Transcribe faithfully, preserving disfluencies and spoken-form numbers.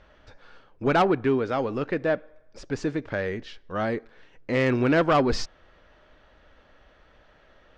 What I would do is I would look at that specific page, right? And whenever I was